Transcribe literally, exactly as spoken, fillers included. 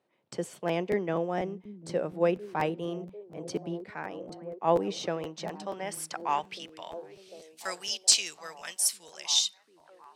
to slander no one, to avoid fighting, and to be kind, always showing gentleness to all people. For we too were once foolish,